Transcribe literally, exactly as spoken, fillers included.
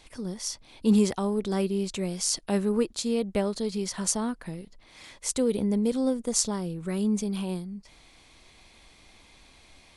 Nicholas, in his old lady's dress, over which he had belted his hussar coat, stood in the middle of the sleigh, reins in hand.